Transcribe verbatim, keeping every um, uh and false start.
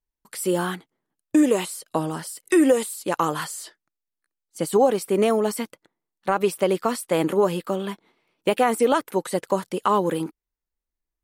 Oksiaan. Ylös, alas, ylös ja alas. Se suoristi neulaset, ravisteli kasteen ruohikolle ja käänsi latvukset kohti aurinkoa.